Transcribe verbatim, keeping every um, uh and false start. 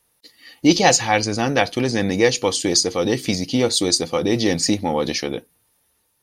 یکی از هرزه زن در طول زندگیش با سوء استفاده فیزیکی یا سوء استفاده جنسی مواجه شده.